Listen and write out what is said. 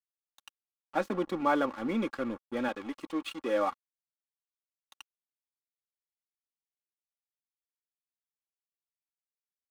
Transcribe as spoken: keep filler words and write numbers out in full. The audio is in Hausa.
Asibitin Malam Aminu Kano yana da likitoci da yawa.